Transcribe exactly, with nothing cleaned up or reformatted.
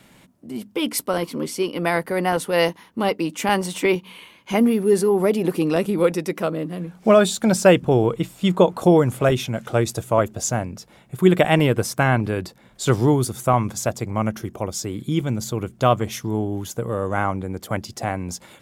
The big spikes we're seeing in America and elsewhere might be transitory. Henry was already looking like he wanted to come in. Henry. Well, I was just going to say, Paul, if you've got core inflation at close to five percent, if we look at any of the standard sort of rules of thumb for setting monetary policy, even the sort of dovish rules that were around in the twenty tens,